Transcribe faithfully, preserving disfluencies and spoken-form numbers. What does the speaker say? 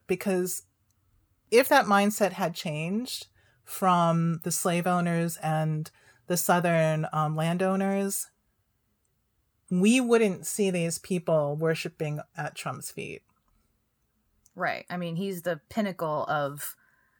Because if that mindset had changed from the slave owners and the Southern um, landowners, we wouldn't see these people worshiping at Trump's feet. Right. I mean, he's the pinnacle of